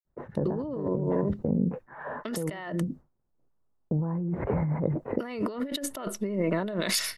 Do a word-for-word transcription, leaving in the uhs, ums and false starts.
So that's really Ooh, interesting. I'm So scared. why are you scared? Like, what if it just starts moving? I don't know.